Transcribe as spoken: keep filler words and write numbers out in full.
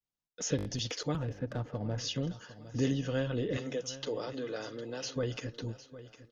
Cette victoire et cette information délivrèrent les Ngati Toa de la menace Waikato.